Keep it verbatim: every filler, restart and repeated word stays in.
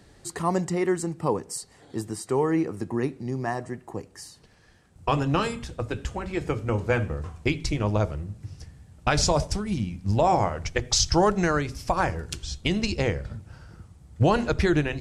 commentators and poets, is the story of the great New Madrid quakes. On the night of the twentieth of November, eighteen eleven, I saw three large, extraordinary fires in the air. One appeared in an